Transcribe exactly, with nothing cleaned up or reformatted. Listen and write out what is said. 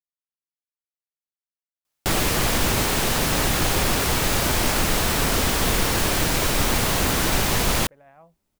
ไปแล้ว